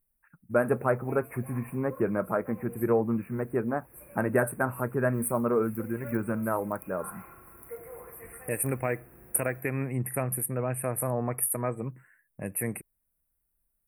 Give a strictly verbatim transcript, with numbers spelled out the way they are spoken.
Bence Pike'ı burada kötü düşünmek yerine, Pike'ın kötü biri olduğunu düşünmek yerine hani gerçekten hak eden insanları öldürdüğünü göz önüne almak lazım. Ya şimdi Pike karakterinin intikam sesinde ben şahsen olmak istemezdim. E, çünkü